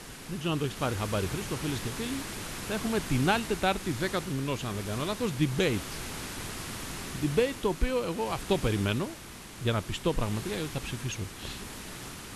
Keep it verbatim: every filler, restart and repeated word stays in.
Δεν ξέρω αν το έχεις πάρει χαμπάρι, Χρήστο, φίλες και φίλοι. Θα έχουμε την άλλη Τετάρτη, δέκα του μηνός, αν δεν κάνω λάθος, debate. Debate το οποίο εγώ αυτό περιμένω, για να πιστώ πραγματικά, γιατί θα ψηφίσω